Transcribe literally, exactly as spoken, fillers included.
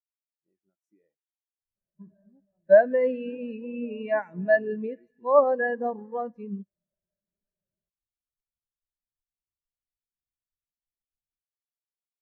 فمن يعمل مثقال ذرة